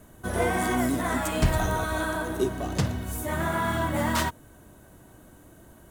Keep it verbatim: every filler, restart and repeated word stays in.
Zuni anti kalaba ebaya.